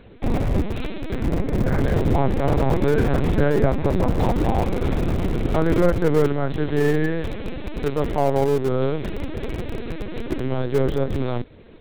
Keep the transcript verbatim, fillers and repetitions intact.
Yani mantarlandı, həmişə yadda saxlanmaq lazımdır. Aliqorsiya bölməsidir, burada havalıdır. Deməli, görsətmirəm.